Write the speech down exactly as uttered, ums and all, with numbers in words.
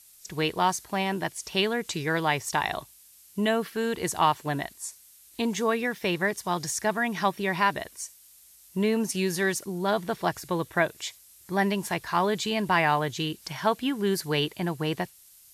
weight loss plan that's tailored to your lifestyle. No food is off limits. Enjoy your favorites while discovering healthier habits. Noom's users love the flexible approach, blending psychology and biology to help you lose weight in a way that